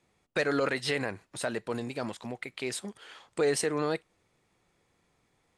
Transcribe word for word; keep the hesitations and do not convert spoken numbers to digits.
pero lo rellenan, o sea, le ponen, digamos, como que queso, puede ser uno de